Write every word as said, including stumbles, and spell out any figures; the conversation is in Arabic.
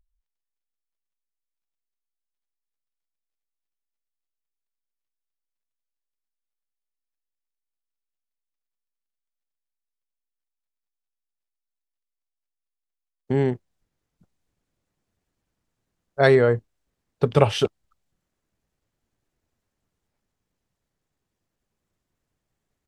امم. ايوه ايوه. انت بترشح؟